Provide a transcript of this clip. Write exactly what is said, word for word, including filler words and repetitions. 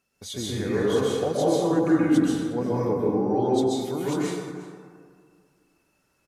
Sierra also produced one of the world's first